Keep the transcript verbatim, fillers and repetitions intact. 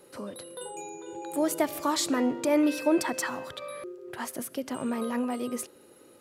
Wo ist der Froschmann, der in mich runtertaucht? Du hast das Gitter um mein langweiliges